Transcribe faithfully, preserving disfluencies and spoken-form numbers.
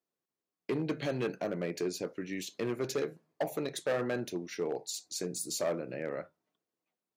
Independent animators have produced innovative, often experimental shorts since the silent era.